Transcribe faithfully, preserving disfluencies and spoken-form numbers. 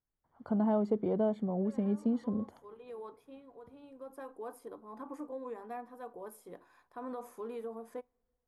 可能还有一些别的什么五险一金什么的。福利，我听我听一个在国企的朋友，他不是公务员，但是他在国企，他们的福利就会非。